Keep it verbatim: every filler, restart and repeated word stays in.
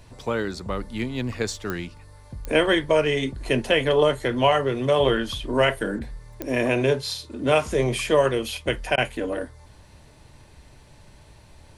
players about Union history. Everybody can take a look at Marvin Miller's record, and it's nothing short of spectacular.